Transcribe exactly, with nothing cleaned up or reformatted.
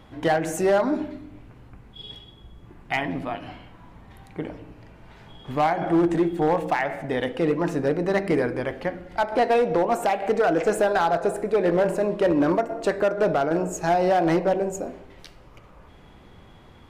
calcium and one. good. One two three four five दे रखे elements, इधर भी दे रखे इधर दे रखे। अब क्या करें, दोनों साइड के जो L H S and R H S के जो एलिमेंट्स हैं क्या नंबर चेक करते बैलेंस है या नहीं बैलेंस है।